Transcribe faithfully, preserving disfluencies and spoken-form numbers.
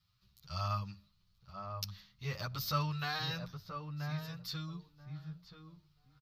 Um, um, yeah, episode nine, yeah, episode nine, season two, season two.